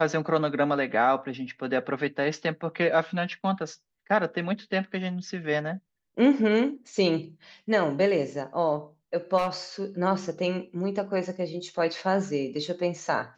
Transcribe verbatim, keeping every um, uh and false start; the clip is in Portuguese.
fazer um cronograma legal pra gente poder aproveitar esse tempo, porque afinal de contas, cara, tem muito tempo que a gente não se vê, né? Uhum, sim. Não, beleza. Ó, eu posso. Nossa, tem muita coisa que a gente pode fazer. Deixa eu pensar.